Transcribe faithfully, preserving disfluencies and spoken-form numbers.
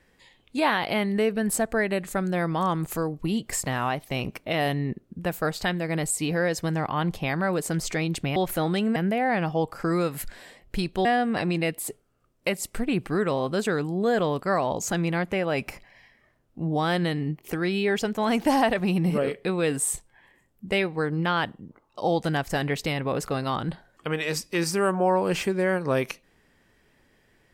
Yeah, and they've been separated from their mom for weeks now, I think. And the first time they're going to see her is when they're on camera with some strange man filming them there and a whole crew of people. I mean, it's it's pretty brutal. Those are little girls. I mean, aren't they like one and three or something like that? I mean, right. it, it was, they were not old enough to understand what was going on. I mean, is is there a moral issue there? Like,